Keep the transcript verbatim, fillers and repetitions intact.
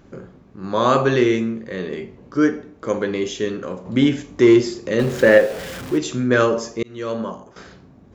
Marbling and a good combination of beef taste and fat which melts in your mouth.